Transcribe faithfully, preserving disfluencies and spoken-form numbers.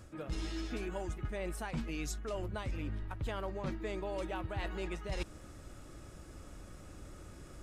P holds the pen tightly, explode nightly. I count on one thing, all y'all rap niggas that